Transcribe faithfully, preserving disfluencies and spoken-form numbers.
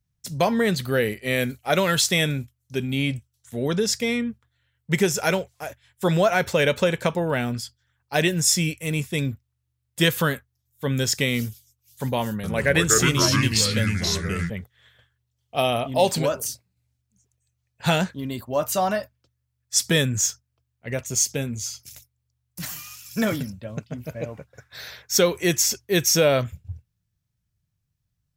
Bomberman's great, and I don't understand the need for this game because I don't. I, from what I played, I played a couple of rounds. I didn't see anything different from this game from Bomberman. Like I didn't see any unique spins on it or anything. Uh, unique ultimate, what's? Huh? Unique what's on it? Spins. I got the spins. No, you don't. You failed. So it's it's uh.